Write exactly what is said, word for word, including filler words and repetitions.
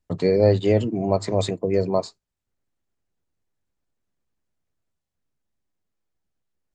Lo que de ayer, máximo cinco días más.